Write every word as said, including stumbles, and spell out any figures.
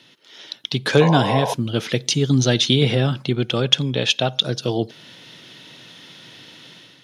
Die Kölner Häfen reflektieren seit jeher die Bedeutung der Stadt als Europawege.